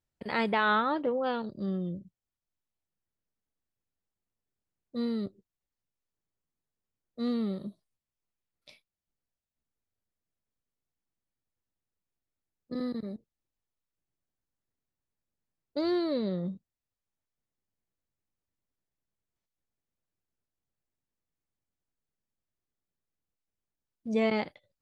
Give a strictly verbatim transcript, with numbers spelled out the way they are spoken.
ai đó đúng không? Ừ. Ừ. Ừ. Ừ. Ừ. Dạ.